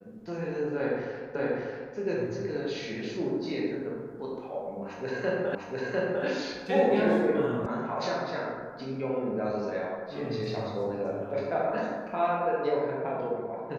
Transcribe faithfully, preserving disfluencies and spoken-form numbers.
对对对对，这个这个学术界真的不同啊，莫其实应该名其妙，嗯，好像像金庸，你知道是谁哦？写写小说那个，对啊，他的你有看他的作品吗？